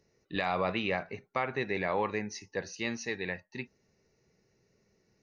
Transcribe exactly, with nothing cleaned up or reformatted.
La abadía es parte de la orden cisterciense de la estricta